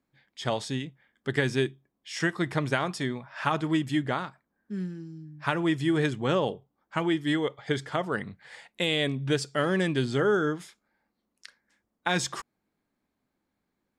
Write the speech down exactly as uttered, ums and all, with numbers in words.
Chelsea, because it strictly comes down to how do we view God? Mm. How do we view his will? How do we view his covering? And this earn and deserve, as